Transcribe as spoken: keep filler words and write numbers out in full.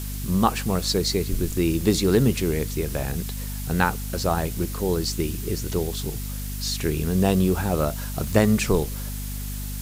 much more associated with the visual imagery of the event, and that, as I recall, is the is the dorsal stream. And then you have a, a ventral